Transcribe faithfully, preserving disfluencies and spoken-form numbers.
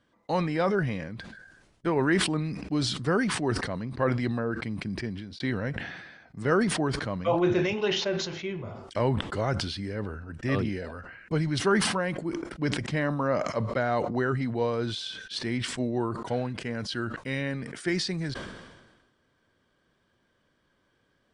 On the other hand, Bill Rieflin was very forthcoming, part of the American contingency, right? Very forthcoming. But with an English sense of humor. Oh, God, does he ever, or did oh, he yeah. ever? But he was very frank with, with the camera about where he was, stage four, colon cancer, and facing his